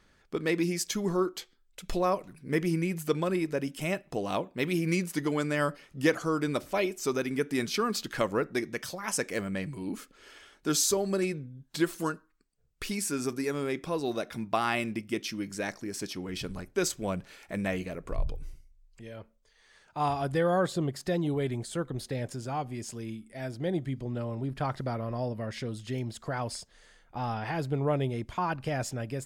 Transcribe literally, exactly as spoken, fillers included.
but maybe he's too hurt to pull out. Maybe he needs the money that he can't pull out. Maybe he needs to go in there, get hurt in the fight so that he can get the insurance to cover it. The, the classic M M A move. There's so many different pieces of the M M A puzzle that combine to get you exactly a situation like this one, and now you got a problem. Yeah. Uh, there are some extenuating circumstances, obviously, as many people know, and we've talked about on all of our shows. James Krause uh, has been running a podcast, and I guess